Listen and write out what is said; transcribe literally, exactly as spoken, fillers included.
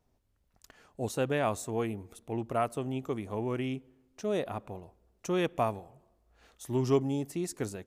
O sebe a svojim spolupracovníkovi hovorí, čo je Apolo, čo je Pavol. Služobníci skrze